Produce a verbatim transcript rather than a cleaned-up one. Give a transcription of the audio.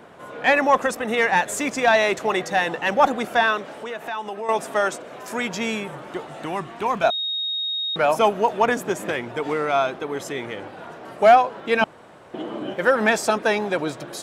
Andrew Moore Crispin here at C T I A twenty ten, and what have we found? We have found the world's first three G do door doorbell. So what, what is this thing that we're, uh, that we're seeing here? Well, you know, have you ever missed something that was